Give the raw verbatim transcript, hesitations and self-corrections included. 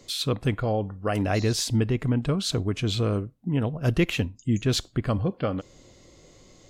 something called rhinitis medicamentosa, which is a, you know, addiction. You just become hooked on it.